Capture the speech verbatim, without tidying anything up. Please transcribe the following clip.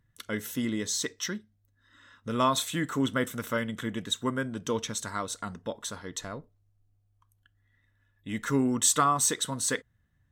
Ophelia Sitry. The last few calls made from the phone included this woman, the Dorchester House and the Boxer Hotel. You called star six one six.